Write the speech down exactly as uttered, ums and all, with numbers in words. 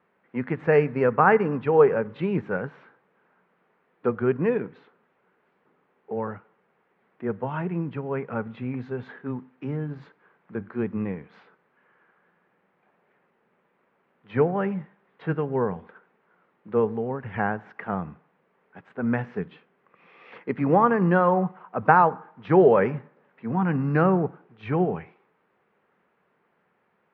You could say the abiding joy of Jesus, the good news. Or the abiding joy of Jesus who is the good news. Joy to the world. The Lord has come. That's the message. If you want to know about joy, if you want to know joy,